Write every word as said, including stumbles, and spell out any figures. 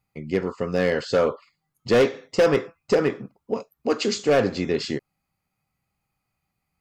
and give her from there. So, Jake, tell me, tell me what what's your strategy this year?